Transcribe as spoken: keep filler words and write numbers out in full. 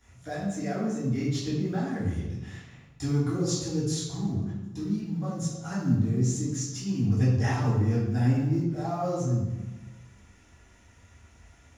Fancy, I was engaged to be married to a girl still at school, three months under sixteen, with a dowry of ninety thousand.